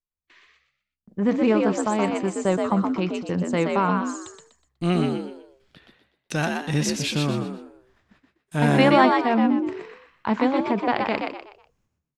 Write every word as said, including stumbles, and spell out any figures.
The field of science is so complicated and so vast. Mm. That is for sure. Uh, I feel like um, I feel like I'd better get